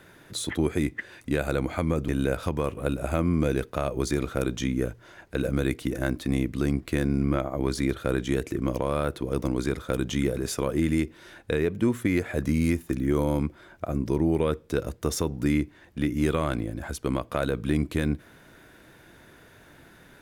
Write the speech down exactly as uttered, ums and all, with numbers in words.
السطوحي. يا هلا محمد. الخبر الأهم لقاء وزير الخارجية الأمريكي أنتوني بلينكين مع وزير خارجية الإمارات وأيضا وزير الخارجية الإسرائيلي. يبدو في حديث اليوم عن ضرورة التصدي لإيران، يعني حسب ما قال بلينكين